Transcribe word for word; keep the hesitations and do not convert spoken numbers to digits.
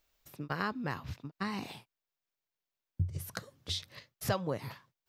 my mouth, my ass, this cooch somewhere.